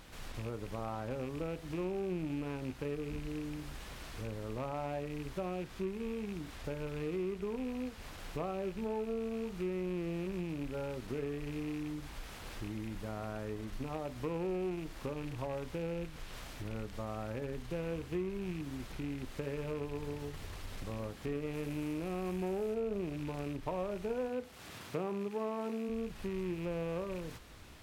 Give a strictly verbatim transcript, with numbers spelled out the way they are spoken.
where the violet bloom and fade, there lies thy sweet Peredo, lies mouldering in the grave. He died not broken-hearted, nor by disease he fell, but in a moment parted from the one she loved